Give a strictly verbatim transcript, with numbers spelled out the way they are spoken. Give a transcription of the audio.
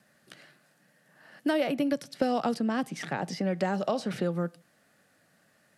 Nou ja, ik denk dat het wel automatisch gaat. Dus inderdaad, als er veel wordt